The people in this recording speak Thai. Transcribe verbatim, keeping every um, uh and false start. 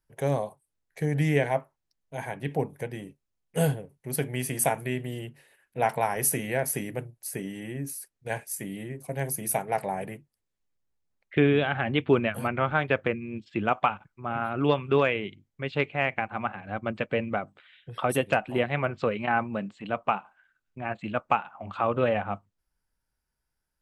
ก็คือดีอะครับอาหารญี่ปุ่นก็ดีรู้สึกมีสีสันดีมีหลากหลายสีอะสีมันสีนะสีค่อนข้างสีสันหลากหลายดีคืออาหารญี่ปุ่นเนี่ยมันค่อนข้างจะเป็นศิลปะมาร่วมด้วยไม่ใช่แค่การทำอาหารนะครับมันจะเป็นแบบเขาจะศิลปะจัดเรียงให้มันสวยงามเหมือนศิลปะงานศิลปะของเขาด้วยอะครับ